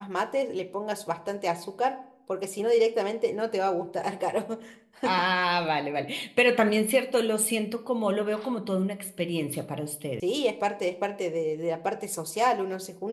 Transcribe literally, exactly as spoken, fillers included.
mates le pongas bastante azúcar, porque si no directamente no te va a gustar, Caro. Ah, vale, vale. Pero también cierto, lo siento como, lo veo como toda una experiencia para ustedes. Sí, es parte, es parte de, de la parte social, uno se junta